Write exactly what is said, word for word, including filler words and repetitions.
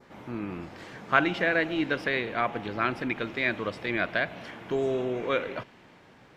खाली शहर है जी। इधर से आप जजान से निकलते हैं तो रास्ते में आता है। तो